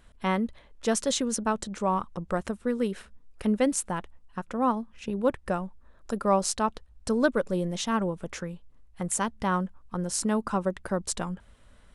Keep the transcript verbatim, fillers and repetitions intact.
And, just as she was about to draw a breath of relief, convinced that, after all, she would go, the girl stopped deliberately in the shadow of a tree and sat down on the snow-covered curbstone.